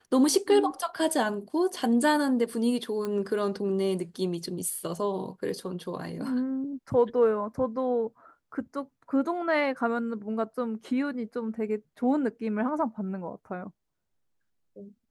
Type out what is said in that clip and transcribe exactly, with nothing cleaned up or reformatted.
너무 음, 시끌벅적하지 않고 잔잔한데 분위기 좋은 그런 동네 느낌이 좀 있어서 그래서 전 좋아해요. 음, 저도요. 저도 그쪽, 그 동네에 가면은 뭔가 좀 기운이 좀 되게 좋은 느낌을 항상 받는 것 같아요.